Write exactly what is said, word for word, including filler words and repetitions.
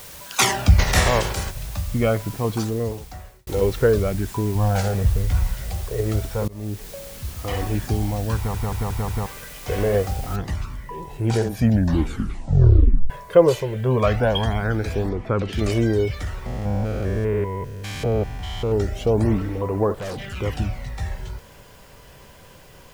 Oh, you guys the coaches alone. No, it's crazy. I just seen Ryan Anderson, and he was telling me um, he seen my workout, out, out, out, out. And man, I, he didn't see me miss it. Coming from a dude like that, Ryan Anderson, the type of team he is, uh, uh, show me, you know, the workout definitely.